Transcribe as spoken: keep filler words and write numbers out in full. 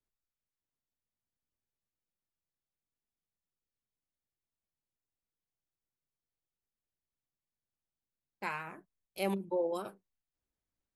Tá? É uma boa.